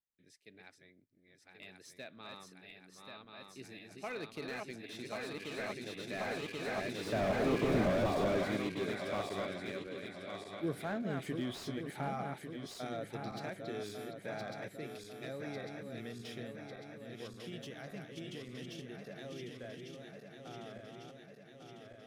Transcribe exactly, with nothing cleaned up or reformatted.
this kidnapping and, and the stepmom and, and the stepmom isn't is part of the kidnapping, but she's also the kidnapping of the dad. We're finally introduced to the cop, uh, the detective that I think Elliot mentioned, or P J. I think P J mentioned it to Elliot that. Uh,